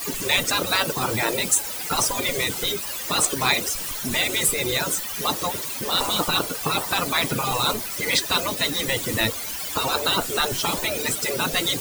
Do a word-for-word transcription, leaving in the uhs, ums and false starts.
నేచర్లాండ్ Organics kasuri methi first bites baby cereals ಮತ್ತು Mamaearth after bite roll on ಇವಿಷ್ಟನ್ನು ತೆಗಿಬೇಕಿದೆ. ಅವನ್ನ ನನ್ನ shopping list ಇಂದ ತೆಗಿ.